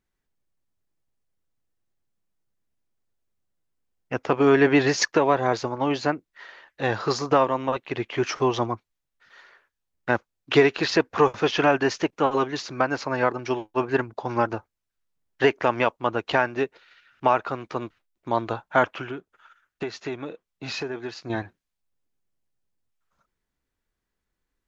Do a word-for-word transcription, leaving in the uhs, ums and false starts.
Ya tabii öyle bir risk de var her zaman. O yüzden e, hızlı davranmak gerekiyor çoğu zaman. Ya, gerekirse profesyonel destek de alabilirsin. Ben de sana yardımcı olabilirim bu konularda. Reklam yapmada, kendi markanı tanıtmanda her türlü desteğimi hissedebilirsin yani.